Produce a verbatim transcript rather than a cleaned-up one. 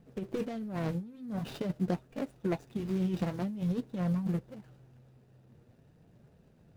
est également un éminent chef d'orchestre lorsqu'il dirige en Amérique et en Angleterre.